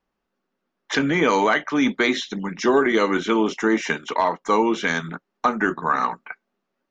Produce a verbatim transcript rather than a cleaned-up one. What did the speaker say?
Tenniel likely based the majority of his illustrations off those in "Underground".